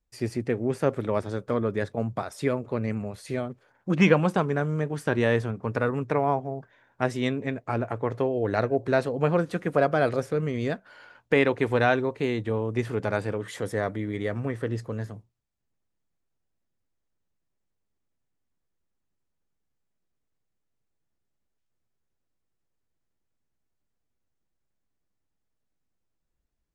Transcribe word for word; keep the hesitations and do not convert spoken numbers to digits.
Si, si te gusta, pues lo vas a hacer todos los días con pasión, con emoción. Uy, digamos, también a mí me gustaría eso, encontrar un trabajo así en, en- a, a corto o largo plazo, o mejor dicho, que fuera para el resto de mi vida, pero que fuera algo que yo disfrutara hacer. Ush, o sea, viviría muy feliz con eso.